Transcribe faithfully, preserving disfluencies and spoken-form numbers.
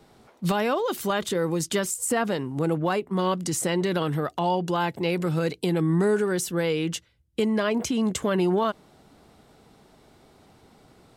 Viola Fletcher was just seven when a white mob descended on her all-black neighborhood in a murderous rage in nineteen twenty-one.